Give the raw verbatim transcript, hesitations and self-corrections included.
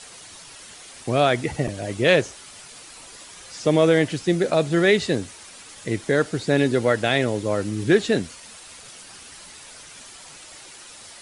Well, I, I guess. Some other interesting observations. A fair percentage of our dinos are musicians.